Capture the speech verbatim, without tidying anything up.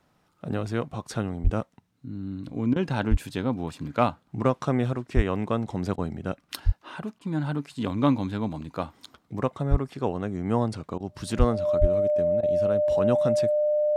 안녕하세요. 박찬용입니다. 음, 오늘 다룰 주제가 무엇입니까? 무라카미 하루키의 연관 검색어입니다. 하루키면 하루키지 연관 검색어 뭡니까? 무라카미 하루키가 워낙 유명한 작가고 부지런한 작가이기도 하기 때문에 이 사람이 번역한 책